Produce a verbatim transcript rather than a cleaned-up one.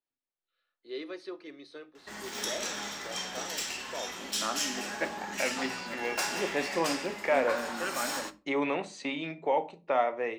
E aí vai ser o quê? Missão Impossível dez? Qual? É muito. Cara, eu não sei em qual que tá, velho.